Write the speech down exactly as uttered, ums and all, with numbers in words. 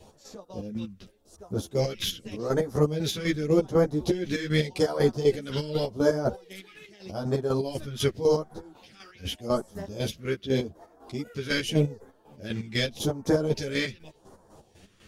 And the Scots running from inside their own twenty-two. Damien Kelly taking the ball up there and needed a lot of support. The Scots desperate to keep possession and get some territory.